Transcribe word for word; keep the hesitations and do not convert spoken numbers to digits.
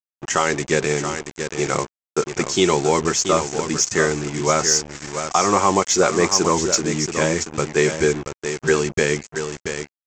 trying to get in, trying to get in, you know, the, the Kino Lorber stuff, at least here in the U S. I don't know how much that makes it over to the U K, but they've been really big, really big.